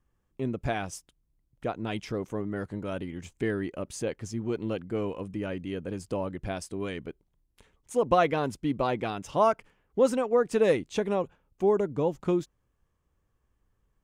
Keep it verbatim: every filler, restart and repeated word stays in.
in the past got Nitro from American Gladiators very upset because he wouldn't let go of the idea that his dog had passed away. But let's let bygones be bygones. Hawk wasn't at work today. Checking out Florida Gulf Coast